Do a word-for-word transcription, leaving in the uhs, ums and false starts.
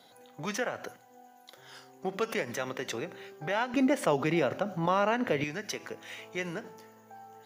ഗുജറാത്ത്. മുപ്പത്തി അഞ്ചാമത്തെ ചോദ്യം, ബാങ്കിൻ്റെ സൗകര്യാർത്ഥം മാറാൻ കഴിയുന്ന ചെക്ക് എന്ന്